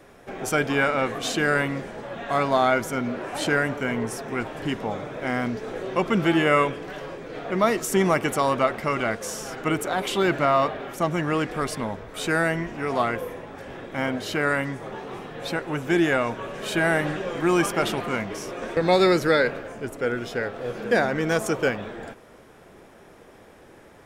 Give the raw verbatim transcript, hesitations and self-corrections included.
This idea of sharing our lives and sharing things with people. And Open Video, it might seem like it's all about codecs, but it's actually about something really personal. Sharing your life and sharing, share, with video, sharing really special things. Her mother was right. It's better to share. Yeah, I mean, that's the thing.